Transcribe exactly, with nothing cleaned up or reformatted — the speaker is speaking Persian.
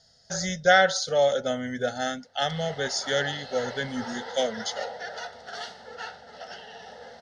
بعضی درس را ادامه می‌دهند اما بسیاری وارد نیروی کار می‌شوند.